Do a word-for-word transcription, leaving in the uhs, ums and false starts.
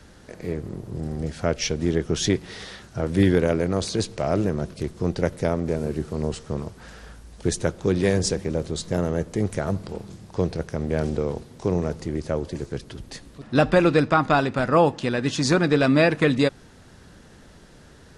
e mi faccia dire così, a vivere alle nostre spalle, ma che contraccambiano e riconoscono questa accoglienza che la Toscana mette in campo, contraccambiando con un'attività utile per tutti. L'appello del Papa alle parrocchie, la decisione della Merkel di